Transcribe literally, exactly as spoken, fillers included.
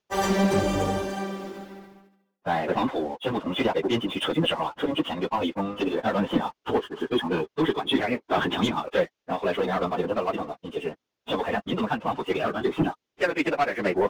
在特朗普宣布从叙利亚北部边境去撤军的时候啊，撤军之前就发了一封这个埃尔多安的信啊，措辞是非常的都是短句啊，很强硬啊，对。然后后来说这个埃尔多安把这个扔到垃圾桶了，并且是宣布开战。您怎么看特朗普写给埃尔多安这个信呢？现在最新的发展是美国